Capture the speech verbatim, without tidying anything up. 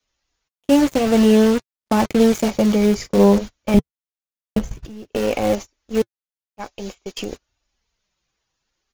Kings Avenue, Bartley Secondary School, and E A S Youth Institute.